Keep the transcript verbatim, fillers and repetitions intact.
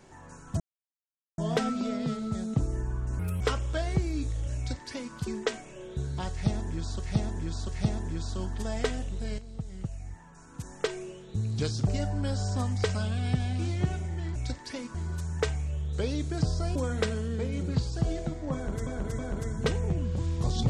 Oh yeah, I beg to take you. I'd have you so, have you so, have you so gladly. Just give me some sign give me to take. Baby, say the word. Baby, say the word.